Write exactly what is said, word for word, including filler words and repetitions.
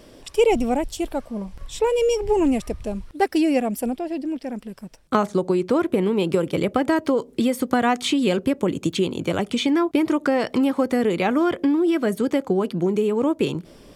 Știri adevărat, circ acolo. Și la nimic bun nu ne așteptăm. Dacă eu eram sănătoasă, eu de mult eram plecat. Alt locuitor, pe nume Gheorghe Lepădatu, e supărat și el pe politicienii de la Chișinău pentru că nehotărârea lor nu e văzută cu ochi buni de europeni.